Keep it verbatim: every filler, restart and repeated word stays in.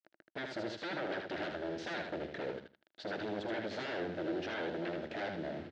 Perhaps his father left to have him in sack when he could, so that he was more desired than enjoyed among the cabmen.